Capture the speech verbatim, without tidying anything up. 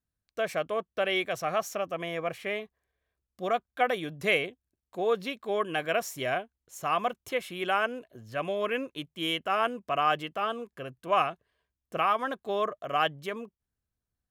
सप्तशतोत्तरैकसहस्रतमे वर्षे पुरक्कड्युद्धे कोझिकोड्नगरस्य सामर्थ्यशीलान् जमोरिन् इत्येतान् पराजितान् कृत्वा त्रावणकोर् राज्यं